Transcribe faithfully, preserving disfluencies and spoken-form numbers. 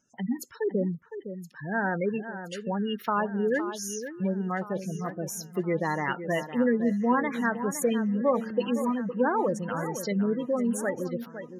And that's probably been uh, maybe twenty-five years. Maybe Martha can help us figure that out. But, you know, you want to have the same look, but you want to grow as an artist and maybe going slightly different.